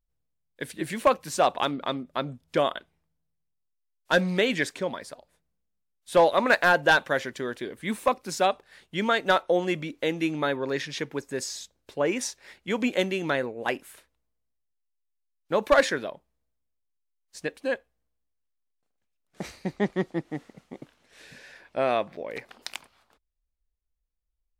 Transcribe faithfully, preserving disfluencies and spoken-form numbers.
If if you fuck this up, I'm I'm I'm done. I may just kill myself. So I'm going to add that pressure to her too. If you fuck this up, you might not only be ending my relationship with this place, you'll be ending my life. No pressure though. Snip, snip. Oh boy.